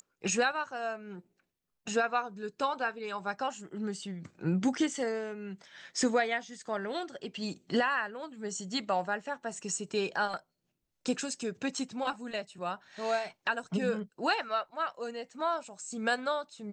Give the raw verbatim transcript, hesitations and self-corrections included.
je vais avoir, euh, je vais avoir le temps d'aller en vacances. Je, je me suis booké ce, ce voyage jusqu'en Londres. Et puis là, à Londres, je me suis dit, bah, on va le faire parce que c'était un, quelque chose que petite moi voulait, tu vois. Ouais. Alors que, mm-hmm. ouais, moi, moi, honnêtement, genre, si maintenant tu me